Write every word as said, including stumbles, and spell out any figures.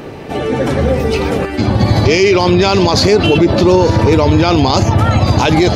এই রমজান মাসের পবিত্র এই রমজান মাস আজকে